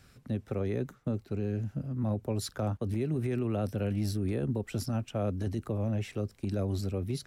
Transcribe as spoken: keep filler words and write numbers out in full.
projekt, który Małopolska od wielu, wielu lat realizuje, bo przeznacza dedykowane środki dla uzdrowisk